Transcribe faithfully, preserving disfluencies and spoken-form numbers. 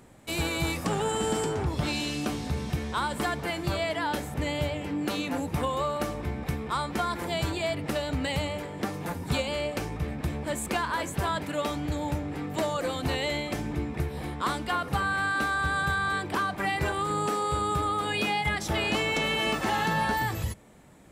Ազատ են երազներն իմ ու քո, անվախ է երգը մեր, և հսկա այս թատրոնում որոնեն, անկապանք ապրելու երաշխիքը։